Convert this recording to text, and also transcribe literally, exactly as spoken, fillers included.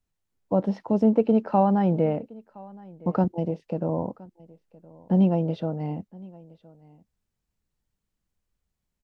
私個人的に買わないんで、わかんないですけど、何がいいんでしょうね。